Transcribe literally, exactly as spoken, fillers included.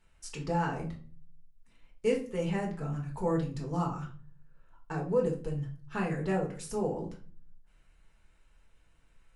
Mister died. If they had gone according to law, I would have been hired out or sold.